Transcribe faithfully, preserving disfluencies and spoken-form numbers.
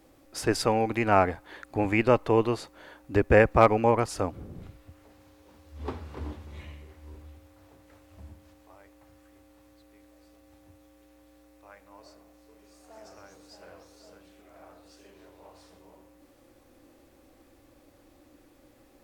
Sessão ordinária. Convido a todos de pé para uma oração. Pai nosso, que estás no céu, santificado seja o vosso nome.